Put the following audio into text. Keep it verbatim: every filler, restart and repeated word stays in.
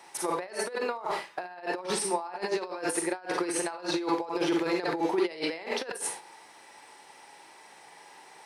smo bezbedno, došli smo u Aranđelovac, grad koji se nalazi u podnožju planina Bukulja i Venčac.